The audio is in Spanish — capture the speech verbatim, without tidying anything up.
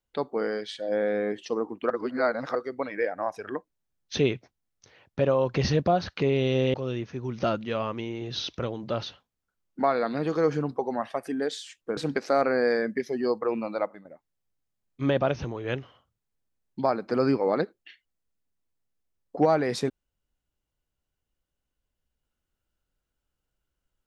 Pues eh, sobre cultura, coño, la granja creo que es buena idea, ¿no? Hacerlo. Sí, pero que sepas que un poco de dificultad yo a mis preguntas. Vale, la mía yo creo que son un poco más fáciles, pero es empezar, eh, empiezo yo preguntando la primera. Me parece muy bien. Vale, te lo digo, ¿vale? ¿Cuál es el